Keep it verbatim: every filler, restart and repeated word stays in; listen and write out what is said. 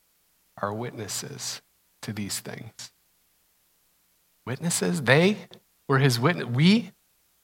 are witnesses to these things. Witnesses? They were his witness. We